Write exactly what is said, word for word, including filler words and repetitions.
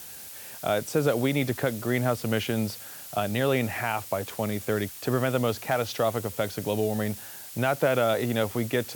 Uh, it says that we need to cut greenhouse emissions uh, nearly in half by twenty thirty to prevent the most catastrophic effects of global warming. Not that, uh, you know, if we get to